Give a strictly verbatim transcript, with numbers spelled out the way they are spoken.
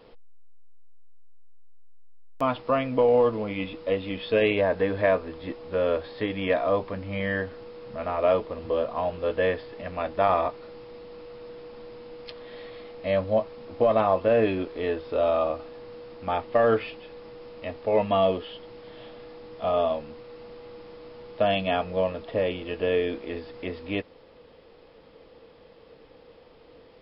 My springboard, we, as you see, I do have the, the Cydia open here, well, not open, but on the desk in my dock. And what what I'll do is uh, my first and foremost um, thing I'm going to tell you to do is is get